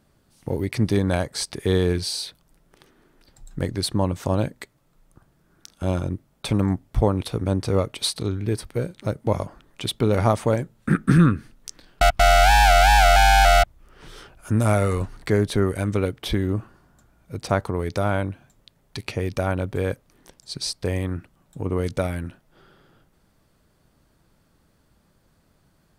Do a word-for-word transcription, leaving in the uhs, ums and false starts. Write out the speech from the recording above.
What we can do next is make this monophonic and turn the portamento up just a little bit, like, well, just below halfway. And now go to envelope two, attack all the way down, decay down a bit, sustain all the way down.